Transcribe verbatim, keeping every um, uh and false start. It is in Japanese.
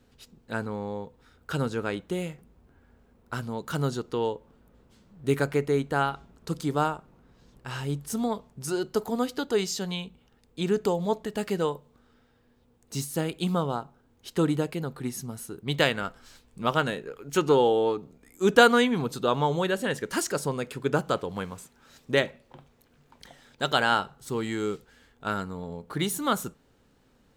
あの彼女がいて、あの彼女と出かけていた時は、あいつもずっとこの人と一緒にいると思ってたけど、実際今は一人だけのクリスマスみたいな、わかんない、ちょっと歌の意味もちょっとあんま思い出せないですけど、確かそんな曲だったと思います。でだからそういうあのクリスマス